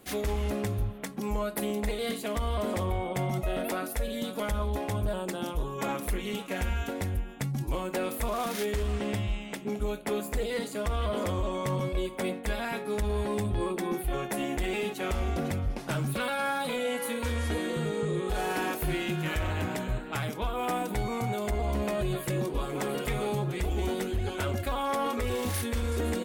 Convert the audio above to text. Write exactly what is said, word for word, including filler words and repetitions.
Motivation, never sleep, I wanna know Africa. Mother for me, go to station, make me try go, go, go, floating nature. I'm flying to Africa. I want to know if you wanna go with me. I'm coming to